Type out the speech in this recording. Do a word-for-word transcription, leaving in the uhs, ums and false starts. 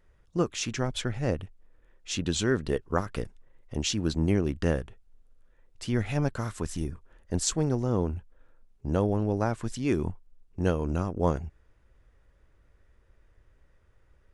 Look, she drops her head. She deserved it, Rocket, and she was nearly dead. To your hammock off with you, and swing alone. No one will laugh with you. No, not one.